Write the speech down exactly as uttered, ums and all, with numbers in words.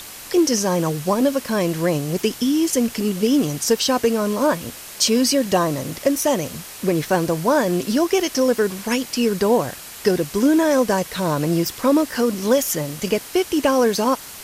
You can design a one-of-a-kind ring with the ease and convenience of shopping online. Choose your diamond and setting. When you find the one, you'll get it delivered right to your door. Go to Blue Nile dot com and use promo code LISTEN to get fifty dollars off.